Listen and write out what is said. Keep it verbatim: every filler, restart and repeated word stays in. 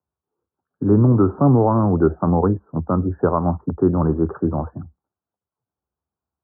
Les noms de Saint-Maurin ou de Saint-Maurice sont indifféremment cités dans les écrits anciens.